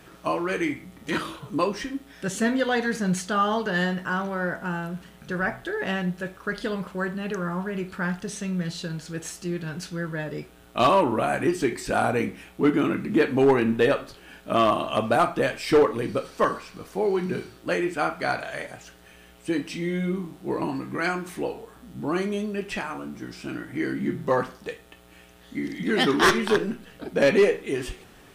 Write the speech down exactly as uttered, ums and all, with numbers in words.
already motion? The simulator's installed, and our uh, director and the curriculum coordinator are already practicing missions with students. We're ready. All right, it's exciting. We're going to get more in depth uh, about that shortly. But first, before we do, ladies, I've got to ask, since you were on the ground floor bringing the Challenger Center here, you birthed it. You, you're the reason that it is